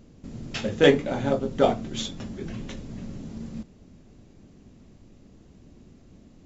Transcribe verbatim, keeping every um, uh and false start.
I think I have a doctor's certificate.